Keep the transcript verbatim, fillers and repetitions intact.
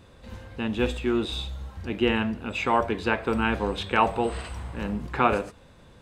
then just use again a sharp X-Acto knife or a scalpel and cut it.